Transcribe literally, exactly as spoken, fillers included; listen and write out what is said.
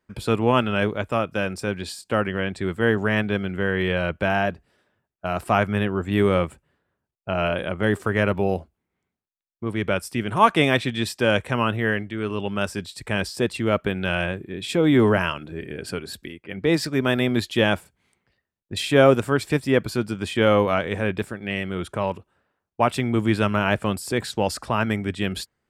episode one, and I, I thought that instead of just starting right into a very random and very uh, bad uh, five minute review of uh, a very forgettable movie about Stephen Hawking, I should just uh, come on here and do a little message to kind of set you up and uh, show you around, uh, so to speak. And basically, my name is Jeff. The show, the first fifty episodes of the show, uh, it had a different name. It was called Watching Movies on My iPhone six Whilst Climbing the Gym.